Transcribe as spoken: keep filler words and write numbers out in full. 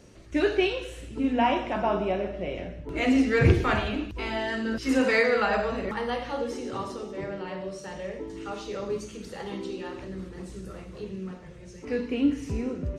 Two things you like about the other player. Angie's really funny and she's a very reliable hitter. I like how Lucy's also a very reliable setter. How she always keeps the energy up and the momentum going, even when we're losing. Two things you